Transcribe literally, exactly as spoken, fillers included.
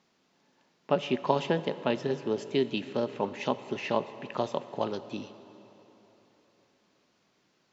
but she cautioned that prices will still differ from shops to shops because of quality